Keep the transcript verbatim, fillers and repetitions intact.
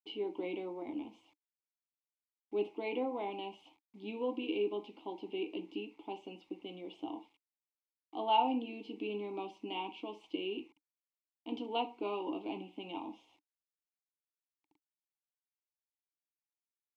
to your greater awareness. With greater awareness, you will be able to cultivate a deep presence within yourself, allowing you to be in your most natural state and to let go of anything else.